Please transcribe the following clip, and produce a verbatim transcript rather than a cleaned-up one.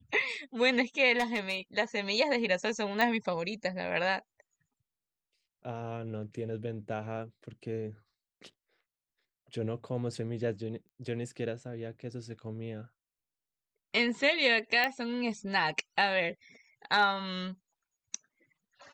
Bueno, es que las, seme- las semillas de girasol son una de mis favoritas, la verdad. Ah, no tienes ventaja porque yo no como semillas, yo ni, yo ni siquiera sabía que eso se comía. En serio, acá son un snack. A ver, am,